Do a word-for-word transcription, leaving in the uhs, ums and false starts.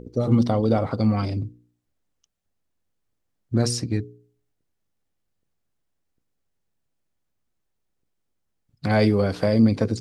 بتبقى متعودة على حاجة معينة. بس كده. ايوه فاهم انت.